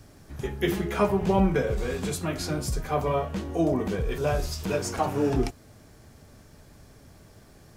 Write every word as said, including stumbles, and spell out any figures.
If we cover one bit of it, it just makes sense to cover all of it. Let's, let's cover all of it.